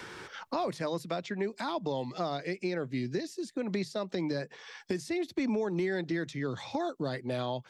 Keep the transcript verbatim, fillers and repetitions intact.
Oh, tell us about your new album uh, interview. This is going to be something that, that seems to be more near and dear to your heart right now.